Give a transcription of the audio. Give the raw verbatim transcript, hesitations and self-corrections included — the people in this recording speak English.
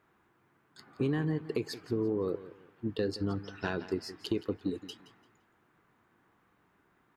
Internet Explorer does not have this capability.